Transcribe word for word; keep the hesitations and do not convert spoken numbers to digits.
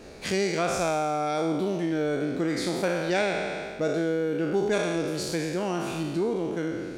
créé grâce à, au don d'une collection familiale bah de, de beau-père de notre vice-président, hein, Philippe Dault. Donc, euh,